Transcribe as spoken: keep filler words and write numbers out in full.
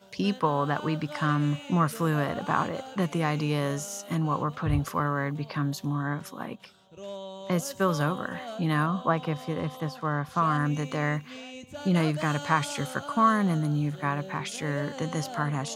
people that we become more fluid about it, that the ideas and what we're putting forward becomes more of like, it spills over, you know? Like if if this were a farm, that there, you know, you've got a pasture for corn and then you've got a pasture that this part has